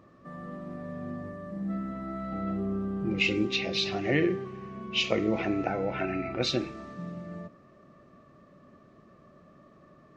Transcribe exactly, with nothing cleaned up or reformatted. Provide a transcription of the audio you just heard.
무슨 재산을 소유한다고 하는 것은